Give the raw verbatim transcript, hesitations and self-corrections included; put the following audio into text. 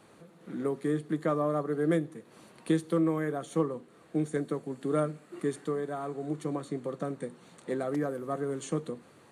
lo que he explicado ahora brevemente, que esto no era solo un centro cultural, que esto era algo mucho más importante en la vida del barrio del Soto,